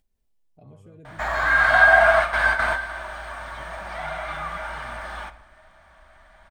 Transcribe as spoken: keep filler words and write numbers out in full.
Ama şöyle bir...